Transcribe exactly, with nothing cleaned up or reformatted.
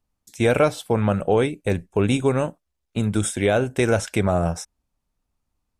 Sus tierras forman hoy el polígono industrial de Las Quemadas.